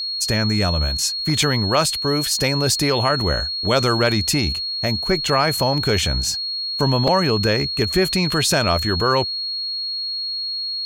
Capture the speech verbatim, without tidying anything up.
Stand the elements, featuring rust-proof stainless steel hardware, weather-ready teak, and quick-dry foam cushions. For Memorial Day, get fifteen percent off your Burrow